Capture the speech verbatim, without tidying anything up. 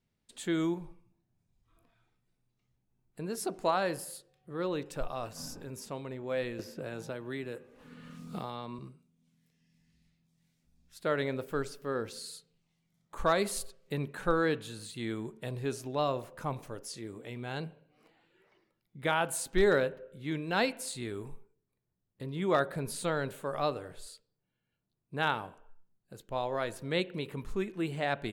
Two, and this applies really to us in so many ways as I read it. Um, starting in the first verse, Christ encourages you and his love comforts you. Amen? God's Spirit unites you and you are concerned for others. Now, as Paul writes, make me completely happy